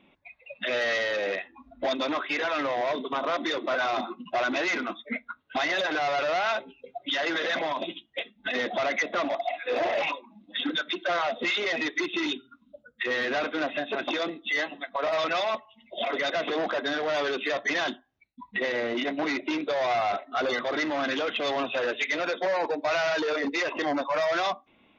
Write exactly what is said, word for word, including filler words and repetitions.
eh, cuando no giraron los autos más rápidos para, para medirnos. Mañana la verdad, y ahí veremos eh, para qué estamos. En una pista así es difícil eh, darte una sensación si hemos mejorado o no, porque acá se busca tener buena velocidad final. Eh, y es muy distinto a, a lo que corrimos en el ocho de Buenos Aires. Así que no te puedo comparar, Ale, hoy en día si hemos mejorado o no,